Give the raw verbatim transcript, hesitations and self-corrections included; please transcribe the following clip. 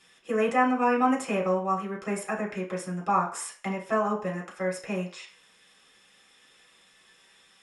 He laid down the volume on the table while he replaced other papers in the box, and it fell open at the first page.